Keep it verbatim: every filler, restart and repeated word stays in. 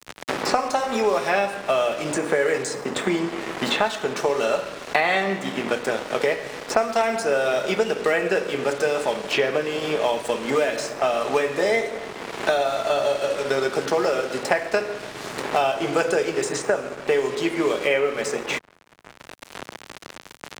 Sometimes you will have uh, interference between the charge controller and the inverter. Okay. Sometimes uh, even the branded inverter from Germany or from U S, uh, when they uh, uh, the, the controller detected uh, inverter in the system, they will give you an error message.